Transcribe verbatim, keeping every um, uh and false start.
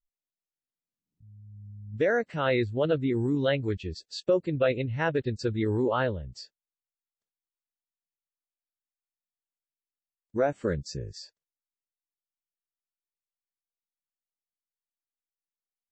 Barakai is one of the Aru languages, spoken by inhabitants of the Aru Islands. References